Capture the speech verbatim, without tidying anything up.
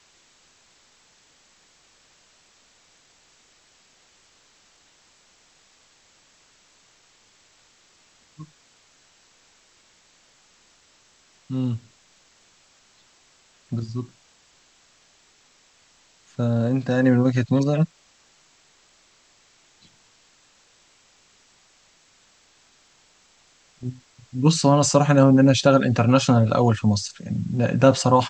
امم. بالظبط. فانت يعني من وجهة نظرك. بص، هو انا الصراحه ناوي ان انا اشتغل انترناشونال الاول في مصر، يعني ده ده بصراحه